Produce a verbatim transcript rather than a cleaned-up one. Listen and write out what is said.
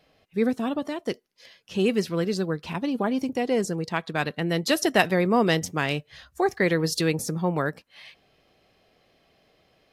Have you ever thought about that? That cave is related to the word cavity? Why do you think that is? And we talked about it. And then just at that very moment, my fourth grader was doing some homework.